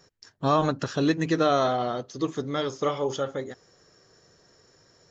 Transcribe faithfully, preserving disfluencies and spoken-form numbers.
اه، ما انت خلتني كده تدور في دماغي الصراحه ومش عارف أجي.